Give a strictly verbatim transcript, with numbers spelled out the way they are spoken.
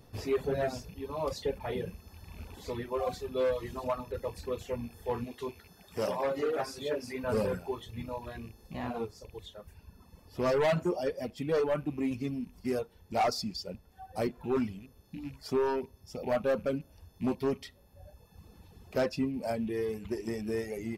C F L yeah. is, you know, a step higher. So we were also the, you know, one of the top scorers from for Muthoot. Yeah. So how the transition been under yeah. Coach Dino and yeah. all the support staff. So I want to, I actually I want to bring him here last season. I called him. Mm. So, so what happened? Muthoot catch him and uh, they, they, they, he,